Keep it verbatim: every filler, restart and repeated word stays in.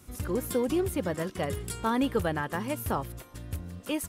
को सोडियम से बदलकर पानी को बनाता है सॉफ्ट। इस